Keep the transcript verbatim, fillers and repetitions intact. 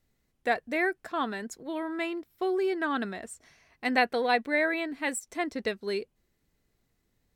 that their comments will remain fully anonymous, and that the librarian has tentatively